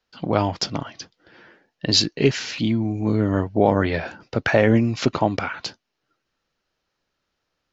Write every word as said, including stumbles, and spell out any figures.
well tonight, as if you were a warrior preparing for combat.